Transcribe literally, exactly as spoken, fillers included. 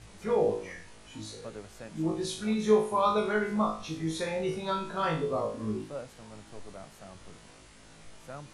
George, she said, you will displease your father very much if you say anything unkind about Marie. First, I'm going to talk about soundproofing. Soundproofing